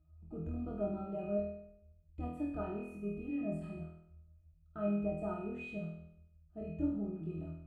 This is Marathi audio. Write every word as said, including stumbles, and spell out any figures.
कुटुंब गमावल्यावर त्याचं काळीज विदीर्ण झालं आणि त्याचं आयुष्य रित होऊन गेलं.